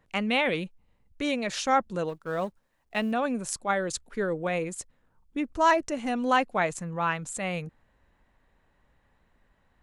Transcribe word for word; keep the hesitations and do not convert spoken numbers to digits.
And Mary, being a sharp little girl, and knowing the squire's queer ways, replied to him likewise in rhyme, saying,